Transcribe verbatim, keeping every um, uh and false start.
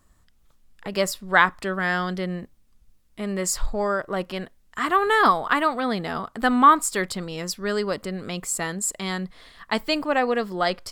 I guess, wrapped around in in this horror, like in, I don't know. I don't really know. The monster to me is really what didn't make sense. And I think what I would have liked